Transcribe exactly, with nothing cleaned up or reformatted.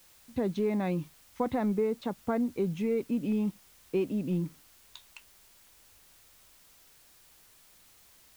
Mita jeenai fotan be capanɗe joweɗiɗi e ɗiɗi.